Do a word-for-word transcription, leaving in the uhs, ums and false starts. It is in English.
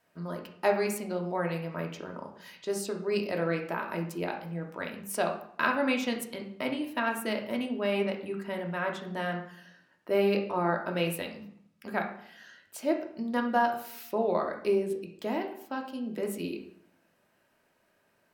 like every single morning in my journal, just to reiterate that idea in your brain. So affirmations in any facet, any way that you can imagine them, they are amazing. Okay. Tip number four is get fucking busy.